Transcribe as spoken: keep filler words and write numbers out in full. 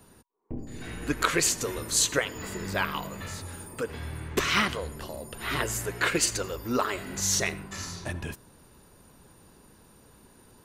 The crystal of strength is ours, but Paddlepop has the crystal of lion sense. And the